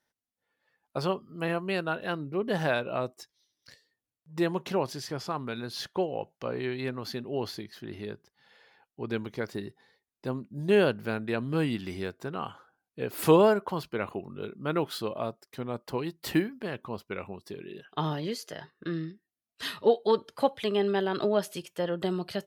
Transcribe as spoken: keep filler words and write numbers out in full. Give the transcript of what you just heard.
Alltså, men jag menar ändå det här att demokratiska samhällen skapar ju genom sin åsiktsfrihet och demokrati de nödvändiga möjligheterna för konspirationer, men också att kunna ta itu med konspirationsteorier. Ja, just det. Mm. Och, och kopplingen mellan åsikter och demokrati